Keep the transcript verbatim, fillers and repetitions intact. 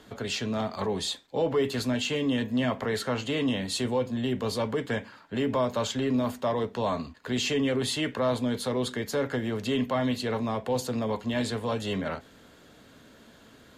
крещена Русь. Оба эти значения дня происхождения сегодня либо забыты, либо отошли на второй план. Крещение Руси празднуется Русской Церковью в день памяти равноапостольного князя Владимира.